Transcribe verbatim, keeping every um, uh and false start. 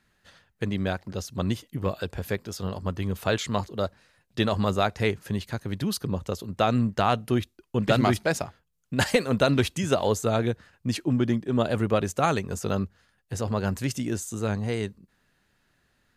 wenn die merken, dass man nicht überall perfekt ist, sondern auch mal Dinge falsch macht oder denen auch mal sagt, hey, finde ich kacke, wie du es gemacht hast und dann dadurch und dann ich mach's durch besser. Nein, und dann durch diese Aussage nicht unbedingt immer everybody's darling ist, sondern es auch mal ganz wichtig ist zu sagen, hey,